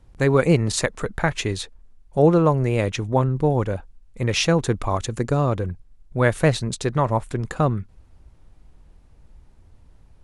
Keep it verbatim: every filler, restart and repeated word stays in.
They were in separate patches, all along the edge of one border, in a sheltered part of the garden, where pheasants did not often come.